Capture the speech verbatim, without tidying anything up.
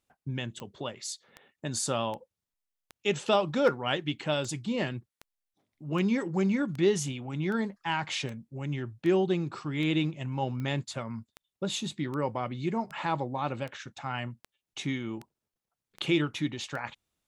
mental place. And so it felt good, right? Because again, when you're when you're busy, when you're in action, when you're building, creating, and momentum, let's just be real, Bobby, you don't have a lot of extra time to cater to distraction.